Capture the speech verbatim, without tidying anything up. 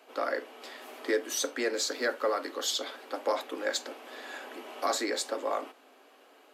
tai tietyssä pienessä hiekkalaatikossa tapahtuneesta asiasta, vaan